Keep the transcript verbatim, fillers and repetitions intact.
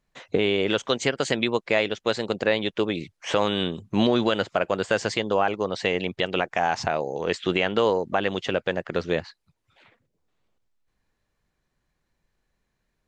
Eh, los conciertos en vivo que hay los puedes encontrar en YouTube y son muy buenos para cuando estás haciendo algo, no sé, limpiando la casa o estudiando, vale mucho la pena que los veas.